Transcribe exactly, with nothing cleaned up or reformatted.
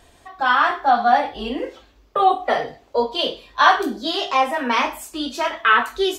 Car cover in total. Okay, अब ये as a maths teacher आपकी